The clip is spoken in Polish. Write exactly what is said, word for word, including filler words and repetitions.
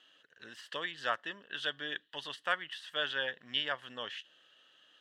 stoi za tym, żeby pozostawić w sferze niejawności